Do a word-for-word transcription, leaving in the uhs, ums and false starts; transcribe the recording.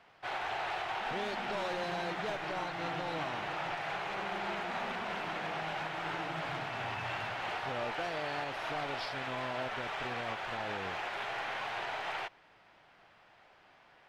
I to je jedan nula. Da je savršeno ovdje priveo kraju.